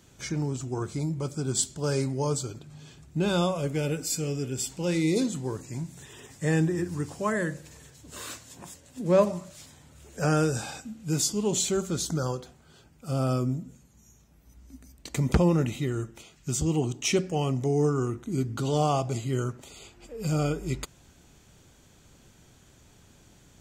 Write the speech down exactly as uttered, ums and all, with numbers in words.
was working, but the display wasn't. Now I've got it so the display is working, and it required, well, uh, this little surface mount um, component here, this little chip on board or glob here, uh, it